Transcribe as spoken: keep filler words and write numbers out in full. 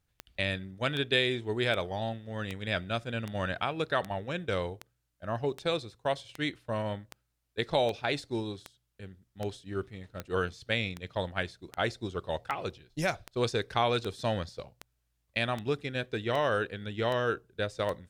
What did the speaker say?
And one of the days where we had a long morning, we didn't have nothing in the morning, I look out my window, and our hotels is across the street from, they call high schools in most European countries, or in Spain, they call them high school. High schools are called colleges. Yeah. So it's a college of so-and-so. And I'm looking at the yard, and the yard that's out in